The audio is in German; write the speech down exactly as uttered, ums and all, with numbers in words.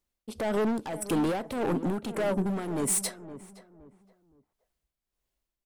sich darin als gelehrter und mutiger Humanist.